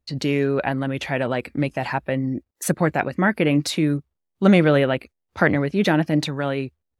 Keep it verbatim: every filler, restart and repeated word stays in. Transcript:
to do, and let me try to like make that happen, support that with marketing, to let me really like partner with you, Jonathan, to really